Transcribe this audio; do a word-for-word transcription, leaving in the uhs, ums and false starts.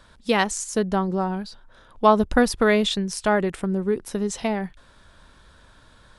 "Yes," said Danglars, while the perspiration started from the roots of his hair.